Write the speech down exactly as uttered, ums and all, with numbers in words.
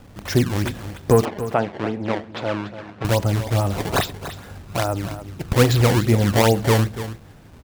treatment, but thankfully not um, involve any paralysis. Um, the places that we've been involved in,